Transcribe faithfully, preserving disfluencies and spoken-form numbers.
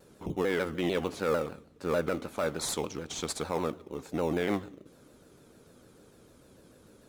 way of being able to, to identify the soldier. It's just a helmet with no name.